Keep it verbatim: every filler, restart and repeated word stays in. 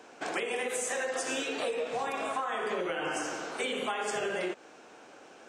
Weighing at seventy-eight point five kilograms. He fights out of the